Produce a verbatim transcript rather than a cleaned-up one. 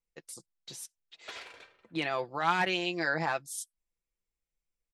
it's just, you know, rotting or have